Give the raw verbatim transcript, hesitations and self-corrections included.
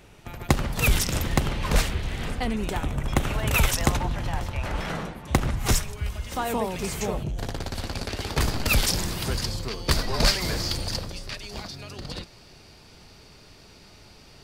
Enemy down. U A V available for tasking. Firewall destroyed. Threat destroyed. We're winning this.